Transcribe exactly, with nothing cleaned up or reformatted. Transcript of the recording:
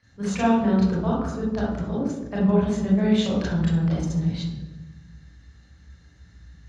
The strap mounted the box, whipped up the horse, and brought us in a very short time to our destination.